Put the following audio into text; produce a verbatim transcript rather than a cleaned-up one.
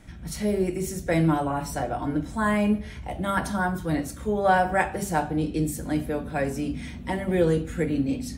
I tell you, this has been my lifesaver on the plane, at night times when it's cooler. Wrap this up and you instantly feel cozy and a really pretty knit.